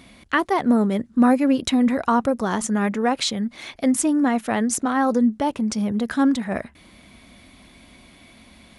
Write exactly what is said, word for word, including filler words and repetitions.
At that moment, Marguerite turned her opera glass in our direction, and seeing my friend, smiled and beckoned to him to come to her.